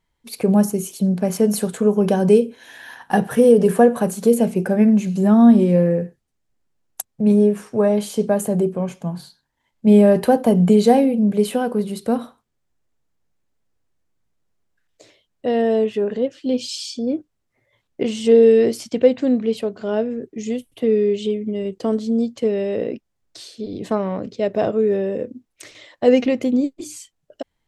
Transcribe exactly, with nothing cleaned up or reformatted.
puisque moi, c'est ce qui me passionne, surtout le regarder. Après, des fois, le pratiquer, ça fait quand même du bien. Et, euh, mais pff, ouais, je sais pas, ça dépend, je pense. Mais euh, toi, t'as déjà eu une blessure à cause du sport? Euh, je réfléchis. Je... C'était pas du tout une blessure grave, juste euh, j'ai eu une tendinite euh, qui... Enfin, qui est apparue euh, avec le tennis.